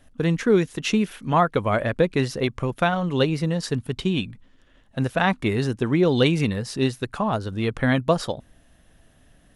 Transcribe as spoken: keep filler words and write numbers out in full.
But in truth, the chief mark of our epoch is a profound laziness and fatigue, and the fact is that the real laziness is the cause of the apparent bustle.